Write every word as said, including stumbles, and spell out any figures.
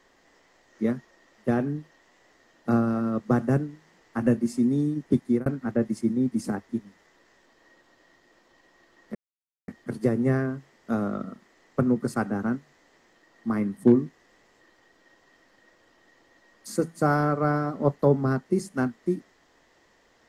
ya, dan uh, badan ada di sini, pikiran ada di sini di saat ini. Kerjanya uh, penuh kesadaran, mindful. Secara otomatis nanti